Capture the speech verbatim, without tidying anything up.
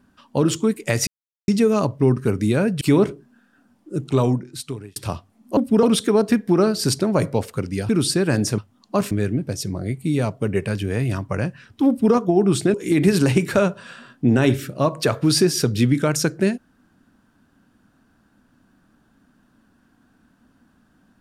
और उसको एक ऐसी जगह अपलोड कर दिया जो क्योर क्लाउड स्टोरेज था और पूरा, और उसके बाद फिर पूरा सिस्टम वाइप ऑफ कर दिया। फिर उससे रैंसम और मेयर में पैसे मांगे कि ये आपका डेटा जो है यहाँ पड़ा है। तो वो पूरा कोड उसने, it is like a knife, आप चाकू से सब्जी भी काट सकते हैं